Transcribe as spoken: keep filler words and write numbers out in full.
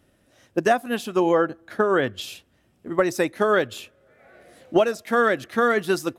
The definition of the word courage. Everybody say courage. What is courage? Courage is the